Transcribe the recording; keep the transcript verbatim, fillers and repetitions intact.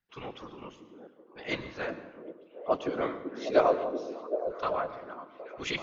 Tun oturdunuz ve elinize atıyorum silah aldınız. Tabancayla. Bu şekilde.